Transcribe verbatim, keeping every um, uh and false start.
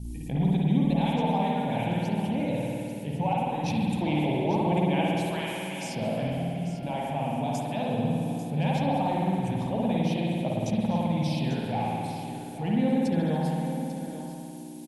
And with the new natural height measures, it can. A collaboration between award-winning natural strength Visa and Nikon West Ellen, the natural height is a culmination of the two companies' shared values: premium materials